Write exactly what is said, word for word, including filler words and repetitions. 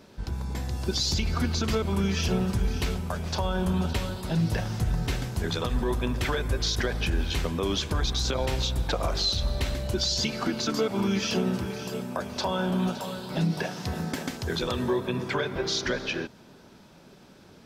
The secrets of evolution are time and death. There's an unbroken thread that stretches from those first cells to us. The secrets of evolution are time and death. There's an unbroken thread that stretches.